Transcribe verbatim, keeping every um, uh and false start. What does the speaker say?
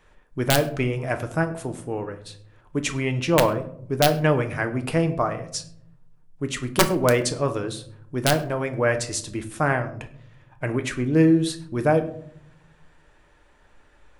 without being ever thankful for it, which we enjoy without knowing how we came by it, which we give away to others without knowing where 'tis to be found, and which we lose without